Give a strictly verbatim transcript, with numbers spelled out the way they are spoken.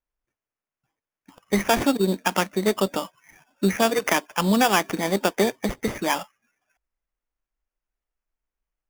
Es fa sovint a partir de cotó i fabricat amb una màquina de paper especial.